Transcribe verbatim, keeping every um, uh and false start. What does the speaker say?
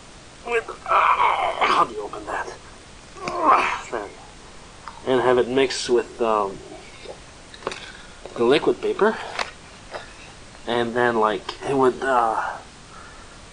with, uh, how do you open that? There. And have it mixed with um, the liquid paper, and then like it would uh,